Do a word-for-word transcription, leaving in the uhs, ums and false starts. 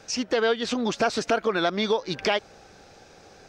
Sí te veo y es un gustazo estar con el amigo Ikai.